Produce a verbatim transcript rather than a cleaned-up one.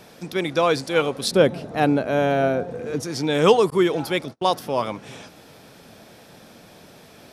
twintigduizend euro per stuk. En uh, het is een hele goede ontwikkeld platform.